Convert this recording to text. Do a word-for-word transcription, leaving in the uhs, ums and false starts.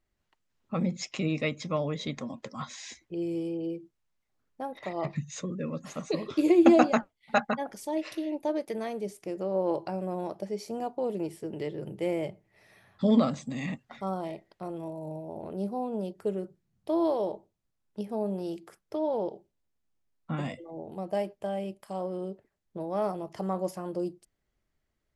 ファミチキが一番美味しいと思ってます。ええ、なんか、そうでもなさそう。いやいやいや、なんか最近食べてないんですけど、あの、私シンガポールに住んでるんで、そうなんですね。はい、あの、日本に来ると、日本に行くと、あはい。の、まあ、大体買うのは、あの、卵サンドイッチ。